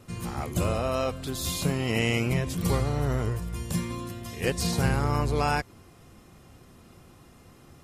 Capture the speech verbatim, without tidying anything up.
I love to sing its word. It sounds like